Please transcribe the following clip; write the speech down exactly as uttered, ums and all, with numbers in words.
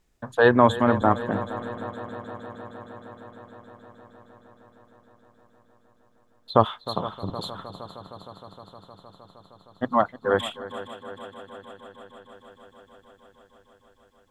سيدنا عثمان بن عفان. صح صح انت صح. اتنين واحد يا باشا.